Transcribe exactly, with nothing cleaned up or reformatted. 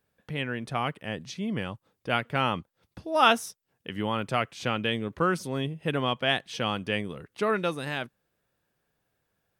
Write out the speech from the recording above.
panderingtalk at gmail dot com. Plus, if you want to talk to Sean Dangler personally, hit him up at Sean Dangler. Jordan doesn't have